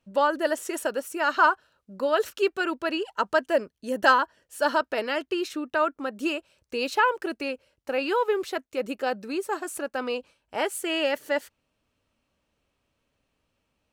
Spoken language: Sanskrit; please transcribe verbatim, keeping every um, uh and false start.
फ़ुट्बाल्दलस्य सदस्याः गोल्कीपर् उपरि अपतन् यदा सः पेनल्टी शूट्औट् मध्ये तेषां कृते त्रयोविंशत्यधिकद्विसहस्रतमे एस् ए एफ् एफ्